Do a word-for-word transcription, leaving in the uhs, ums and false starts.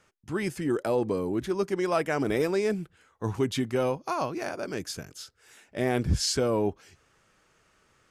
breathe through your elbow, would you look at me like I'm an alien? Or would you go, oh, yeah, that makes sense? And so